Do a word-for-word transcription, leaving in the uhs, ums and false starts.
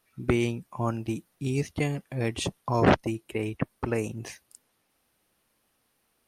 Being on the eastern edge of the Great Plains.